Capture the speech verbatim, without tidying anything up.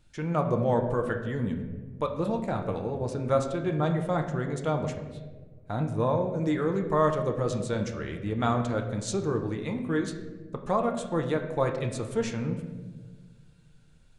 Shouldn't have the more perfect union, but little capital was invested in manufacturing establishments. And though in the early part of the present century the amount had considerably increased, the products were yet quite insufficient.